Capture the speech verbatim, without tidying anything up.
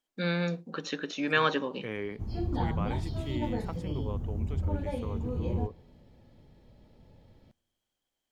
음 그치, 그치. 그 유명하지 거기. 예. 거기 마린시티 상층도가 또 엄청 잘 돼 있어 가지고